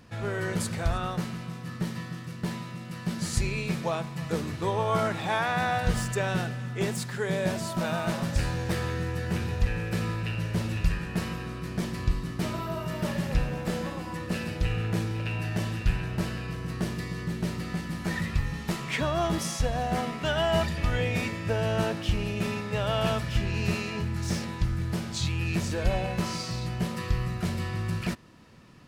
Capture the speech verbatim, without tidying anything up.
Birds come, see what the Lord has done. It's Christmas. Come celebrate the King of Kings, Jesus.